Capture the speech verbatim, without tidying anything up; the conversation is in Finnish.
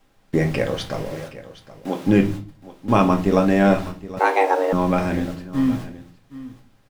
kerrostaloja. Mutta nyt maailmantilanne ja rakentaminen on vähän nyt.